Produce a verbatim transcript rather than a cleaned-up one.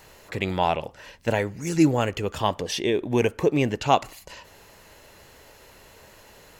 marketing model that I really wanted to accomplish. It would have put me in the top